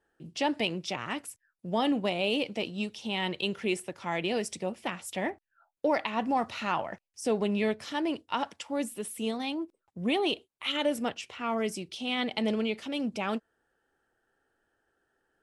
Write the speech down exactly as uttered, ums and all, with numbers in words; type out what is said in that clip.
jumping jacks, one way that you can increase the cardio is to go faster or add more power. So when you're coming up towards the ceiling, really add as much power as you can. And then when you're coming down